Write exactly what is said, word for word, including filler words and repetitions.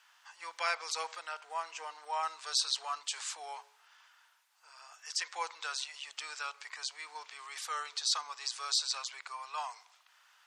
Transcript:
your Bibles open at First John one, verses one to four. Uh, it's important as you, you do that because we will be referring to some of these verses as we go along.